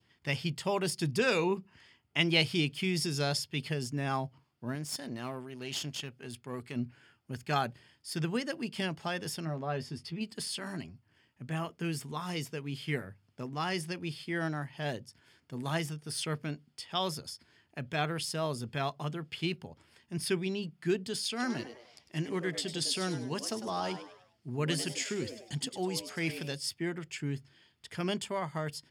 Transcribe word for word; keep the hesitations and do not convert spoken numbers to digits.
that he told us to do, and yet he accuses us because now we're in sin. Now our relationship is broken with God. So the way that we can apply this in our lives is to be discerning about those lies that we hear, the lies that we hear in our heads, the lies that the serpent tells us about ourselves, about other people. And so we need good discernment in order to discern what's a lie, what is a truth, and to always pray for that spirit of truth to come into our hearts